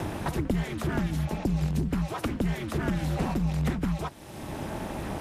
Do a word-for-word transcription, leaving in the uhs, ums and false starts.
Watch the game change. Watch the game change.